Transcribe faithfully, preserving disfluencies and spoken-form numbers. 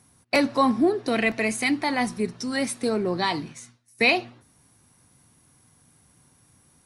El conjunto representa las virtudes teologales: fe,